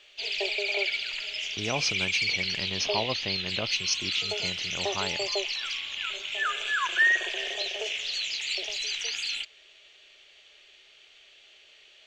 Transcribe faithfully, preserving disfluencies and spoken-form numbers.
He also mentioned him in his Hall of Fame induction speech in Canton, Ohio.